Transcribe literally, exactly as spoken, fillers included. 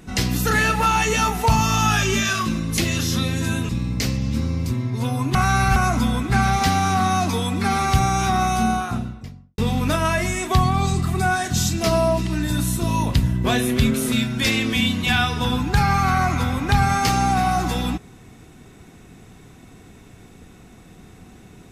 Взрывая воем тишин, луна, луна, луна, луна и волк в ночном лесу. Возьми к себе меня, луна, луна, луна.